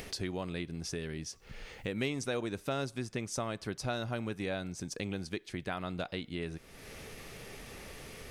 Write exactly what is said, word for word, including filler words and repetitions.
two one lead in the series. It means they will be the first visiting side to return home with the Urns since England's victory down under eight years ago.